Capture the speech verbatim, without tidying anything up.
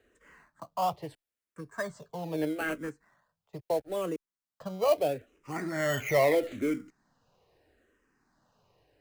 for artists from Tracey Ullman and Madness to Bob Marley. And Robbo. Hi there, Charlotte. Good